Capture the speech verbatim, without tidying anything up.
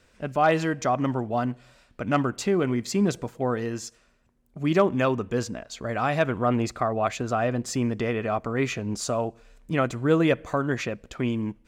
advisor, job number one. But number two, and we've seen this before, is we don't know the business, right? I haven't run these car washes. I haven't seen the day-to-day operations. So, you know, it's really a partnership between